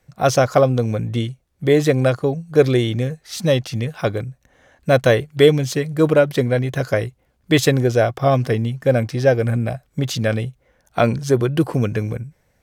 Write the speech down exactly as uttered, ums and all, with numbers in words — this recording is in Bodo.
आसा खालामदोंमोन दि बे जेंनाखौ गोरलैयैनो सिनायथिनो हागोन, नाथाय बे मोनसे गोब्राब जेंनानि थाखाय बेसेन-गोसा फाहामथायनि गोनांथि जागोन होन्ना मिथिनानै आं जोबोद दुखु मोनदोंमोन।